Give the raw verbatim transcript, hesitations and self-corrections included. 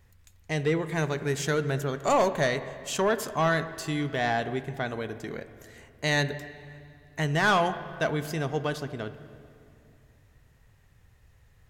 And they were kind of like, they showed men, were like, oh, okay, shorts aren't too bad. We can find a way to do it. And and now that we've seen a whole bunch, like, you know,